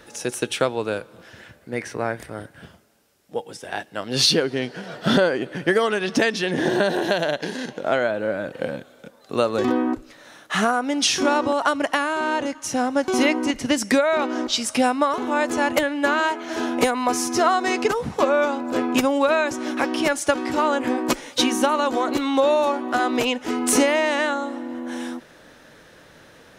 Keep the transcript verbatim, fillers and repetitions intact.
It's, it's the trouble that makes life fun. What was that? No, I'm just joking. You're going to detention. all right, all right, all right. Lovely. I'm in trouble, I'm an addict, I'm addicted to this girl. She's got my heart tied in a knot, yeah, my stomach in a whirl. But even worse, I can't stop calling her. She's all I want and more, I mean, damn.